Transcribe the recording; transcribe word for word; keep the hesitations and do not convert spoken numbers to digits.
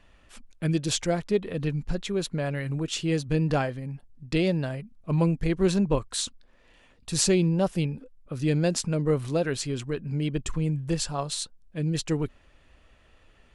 and the distracted and impetuous manner in which he has been diving, day and night, among papers and books, to say nothing of the immense number of letters he has written me between this house and Mister Wick.